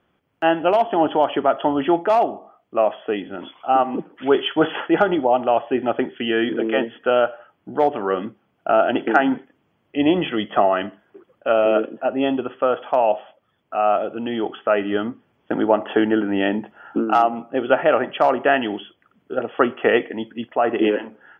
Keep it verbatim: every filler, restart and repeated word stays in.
And the last thing I want to ask you about, Tom, was your goal last season, um, which was the only one last season, I think, for you mm. against uh, Rotherham, uh, and it mm. came in injury time uh, mm. at the end of the first half uh, at the New York Stadium. I think we won two nil in the end. Mm. Um, it was ahead. I think Charlie Daniels had a free kick, and he, he played it yeah. in.